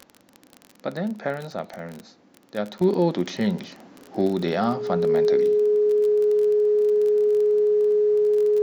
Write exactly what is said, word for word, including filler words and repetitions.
But then parents are parents. They are too old to change who they are fundamentally.